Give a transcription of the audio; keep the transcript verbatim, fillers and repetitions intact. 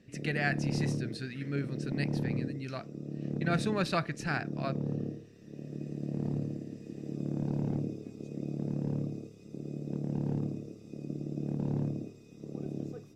to get it out to your system so that you move on to the next thing, and then you're like, you know, it's almost like a tap. I,